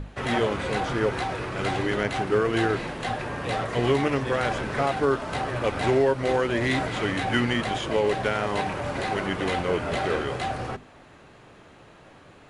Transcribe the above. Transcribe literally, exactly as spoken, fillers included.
Steel and Sun Seal, and as we mentioned earlier, aluminum, brass, and copper absorb more of the heat, so you do need to slow it down when you're doing those materials.